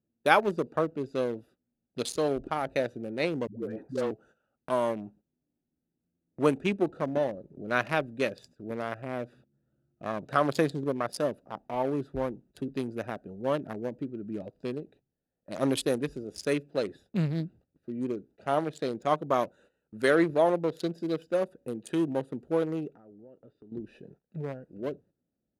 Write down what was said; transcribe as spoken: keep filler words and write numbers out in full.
that was the purpose of the Soul Podcast and the name of it. So, um, when people come on, when I have guests, when I have um, conversations with myself, I always want two things to happen. One, I want people to be authentic and understand this is a safe place mm-hmm. for you to conversate and talk about very vulnerable, sensitive stuff. And two, most importantly, I want a solution. Right. What